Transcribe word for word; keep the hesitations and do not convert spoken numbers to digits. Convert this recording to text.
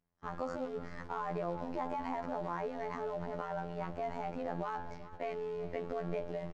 ค่ะก็คือเดี๋ยวพวกยาแก้แพ้เผื่อไว้ยังไงทางโรงพยาบาลเรามียาแก้แพ้ที่แบบว่าเป็นเป็นตัวเด็ดเลย